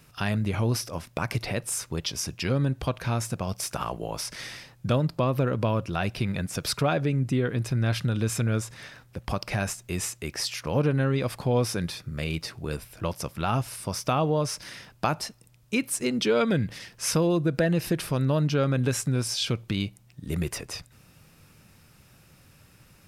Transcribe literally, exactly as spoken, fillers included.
I am the host of Bucketheads, which is a German podcast about Star Wars. Don't bother about liking and subscribing, dear international listeners. The podcast is extraordinary, of course, and made with lots of love for Star Wars, but it's in German, so the benefit for non-German listeners should be limited.